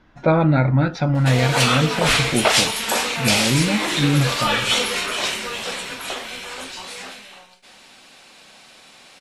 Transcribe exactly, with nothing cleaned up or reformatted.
Estaven armats amb una llarga llança de sepulcre, javelina i una espada.